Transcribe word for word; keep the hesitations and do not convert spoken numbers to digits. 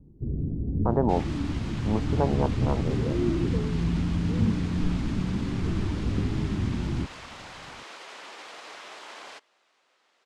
まあでも、虫が苦手なんでね。